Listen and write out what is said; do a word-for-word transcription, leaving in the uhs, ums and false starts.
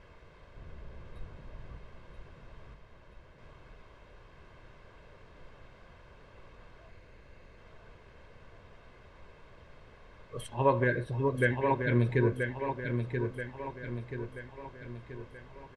صحابك بي... صحابك بيعملوا اكتر من كده، صحابك اكتر من كده، اكتر من كده، اكتر من كده.